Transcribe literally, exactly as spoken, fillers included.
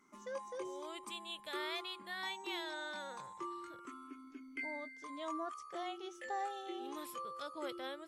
お家に帰りたいにゃ。お家にお持ち帰りしたい。今すぐ確保へタイム